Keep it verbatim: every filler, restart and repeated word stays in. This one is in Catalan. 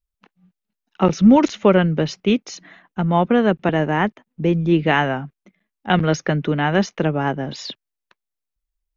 Els murs foren bastits amb obra de paredat ben lligada, amb les cantonades travades.